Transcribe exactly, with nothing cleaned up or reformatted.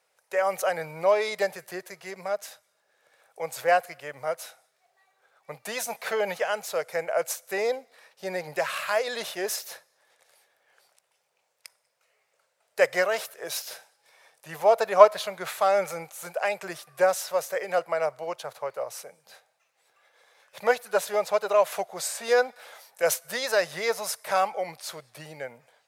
der uns eine neue Identität gegeben hat, uns Wert gegeben hat. Und diesen König anzuerkennen als denjenigen, der heilig ist, der gerecht ist. Die Worte, die heute schon gefallen sind, sind eigentlich das, was der Inhalt meiner Botschaft heute auch sind. Ich möchte, dass wir uns heute darauf fokussieren, dass dieser Jesus kam, um zu dienen.